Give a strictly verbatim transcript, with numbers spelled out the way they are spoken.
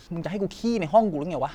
มึงจะให้กูขี้ในห้องกูหรือไงวะ